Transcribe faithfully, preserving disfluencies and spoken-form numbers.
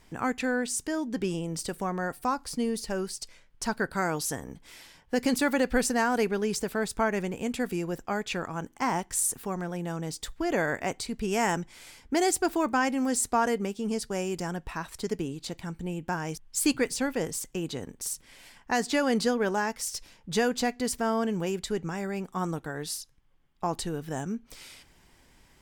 Archer spilled the beans to former Fox News host Tucker Carlson. The conservative personality released the first part of an interview with Archer on X, formerly known as Twitter, at two p.m., minutes before Biden was spotted making his way down a path to the beach, accompanied by Secret Service agents. As Joe and Jill relaxed, Joe checked his phone and waved to admiring onlookers, all two of them.